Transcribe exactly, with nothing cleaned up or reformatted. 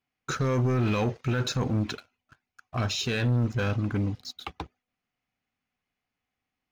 Körbe, Laubblätter und Achänen werden genutzt.